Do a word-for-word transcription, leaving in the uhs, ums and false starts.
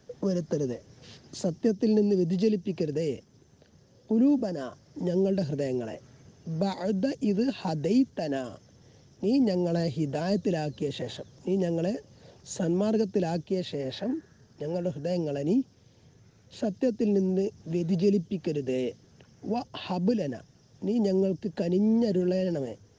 വരുത്തരുത്, സത്യത്തിൽ നിന്ന് വ്യതിചലിപ്പിക്കരുതേ. ഖുലൂബന ഞങ്ങളുടെ ഹൃദയങ്ങളെ, ബഅദ ഇത് ഹദൈതന നീ ഞങ്ങളെ ഹിദായത്തിലാക്കിയ ശേഷം, നീ ഞങ്ങളെ സന്മാർഗത്തിലാക്കിയ ശേഷം ഞങ്ങളുടെ ഹൃദയങ്ങളെ നീ സത്യത്തിൽ നിന്ന് വ്യതിചലിപ്പിക്കരുതേ. വ ഹബുലന നീ ഞങ്ങൾക്ക് കനിഞ്ഞരുളണമേ,